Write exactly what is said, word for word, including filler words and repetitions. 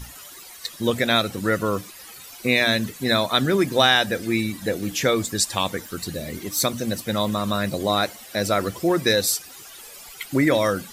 looking out at the river. And, you know, I'm really glad that we that we chose this topic for today. It's something that's been on my mind a lot as I record this. We are